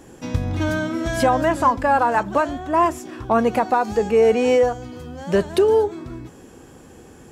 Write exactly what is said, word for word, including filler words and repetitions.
Si on met son cœur à la bonne place, on est capable de guérir de tout.